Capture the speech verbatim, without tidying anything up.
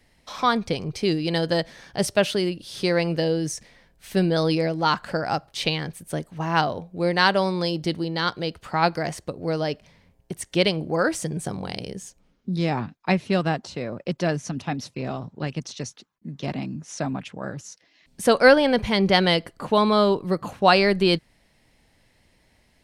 haunting too. You know, the especially hearing those familiar lock her up chants. It's like, wow, we're not only did we not make progress, but we're like, it's getting worse in some ways. Yeah, I feel that too. It does sometimes feel like it's just getting so much worse. So early in the pandemic, Cuomo required the